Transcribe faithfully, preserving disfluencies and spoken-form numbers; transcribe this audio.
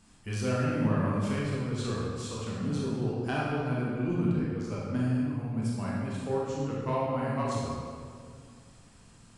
Is there anywhere on the face of this earth such a miserable, apple-headed lunatic as that man whom it's my misfortune to call my husband?